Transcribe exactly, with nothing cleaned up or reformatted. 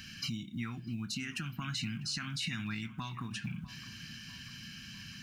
体由五阶正方形镶嵌为包构成。